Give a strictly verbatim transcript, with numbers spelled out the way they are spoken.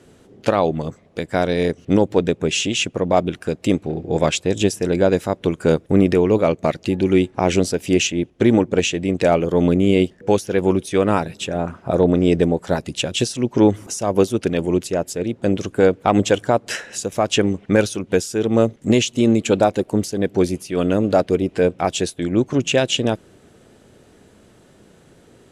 traumă pe care nu o pot depăși și probabil că timpul o va șterge este legat de faptul că un ideolog al partidului a ajuns să fie și primul președinte al României post-revoluționare, cea a României democratice. Acest lucru s-a văzut în evoluția țării pentru că am încercat să facem mersul pe sârmă, neștiind niciodată cum să ne poziționăm datorită acestui lucru, ceea ce ne-a